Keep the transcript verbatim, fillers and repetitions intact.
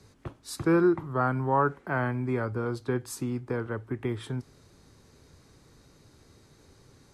Still, Vanwart and the others did see their reputations